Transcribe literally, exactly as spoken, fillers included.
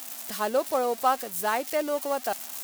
धालो पळोवपाक जायते लोक वतात.